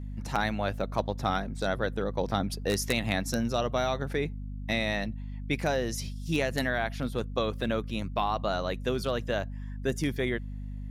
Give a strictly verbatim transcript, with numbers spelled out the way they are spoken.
time with a couple times, and I've read through a couple times, is Stan Hansen's autobiography. And because he has interactions with both Inoki and Baba, like those are like the the two figures